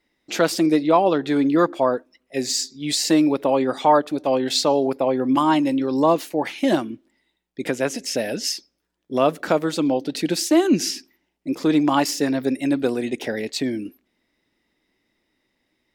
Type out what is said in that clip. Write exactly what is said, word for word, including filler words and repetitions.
trusting that y'all are doing your part as you sing with all your heart, with all your soul, with all your mind, and your love for him. Because as it says, love covers a multitude of sins, including my sin of an inability to carry a tune.